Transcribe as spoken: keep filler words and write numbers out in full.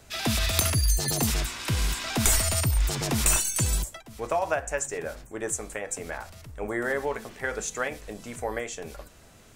With all that test data, we did some fancy math, and we were able to compare the strength and deformation of